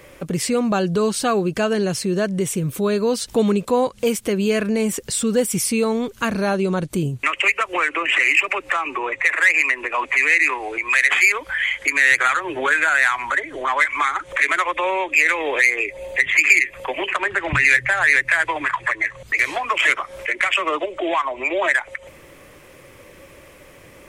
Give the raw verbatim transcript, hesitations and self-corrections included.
La prisión baldosa, ubicada en la ciudad de Cienfuegos, comunicó este viernes su decisión a Radio Martí. No estoy de acuerdo en seguir soportando este régimen de cautiverio inmerecido y me declaro en huelga de hambre una vez más. Primero que todo quiero eh, exigir, conjuntamente con mi libertad, la libertad de todos mis compañeros. Y que el mundo sepa que en caso de que un cubano muera